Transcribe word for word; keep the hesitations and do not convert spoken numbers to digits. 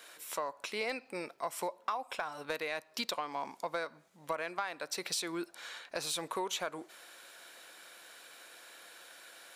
for klienten at få afklaret, hvad det er, de drømmer om, og hvad, hvordan vejen dertil kan se ud. Altså som coach har du